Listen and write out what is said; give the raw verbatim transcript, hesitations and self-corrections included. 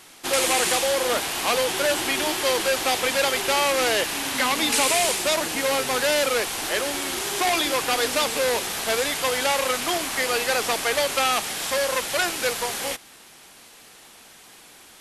El marcador a los tres minutos de esta primera mitad. Camisa dos, Sergio Almaguer en un sólido cabezazo. Federico Vilar nunca iba a llegar a esa pelota. Sorprende el conjunto.